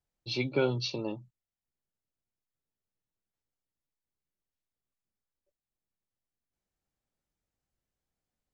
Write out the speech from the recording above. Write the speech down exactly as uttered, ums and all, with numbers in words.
Gigante, né?